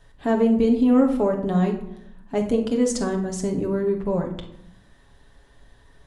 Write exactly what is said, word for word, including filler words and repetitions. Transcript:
Having been here a fortnight, I think it is time I sent you a report.